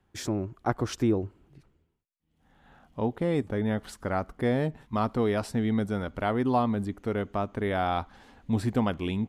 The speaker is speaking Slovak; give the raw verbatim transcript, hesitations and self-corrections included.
ako štýl. OK, tak nejak v skratke. Má to jasne vymedzené pravidlá, medzi ktoré patria, musí to mať link